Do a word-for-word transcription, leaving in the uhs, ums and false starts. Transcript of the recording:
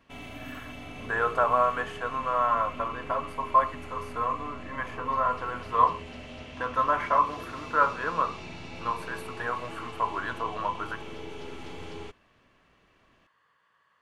Daí eu tava mexendo na... tava deitado no sofá aqui descansando e mexendo na televisão, tentando achar algum filme pra ver, mano. Não sei se tu tem algum filme favorito, alguma coisa que